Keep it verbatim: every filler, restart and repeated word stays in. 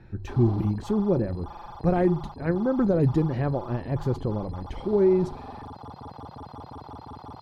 or two weeks or whatever. But I, I remember that I didn't have access to a lot of my toys.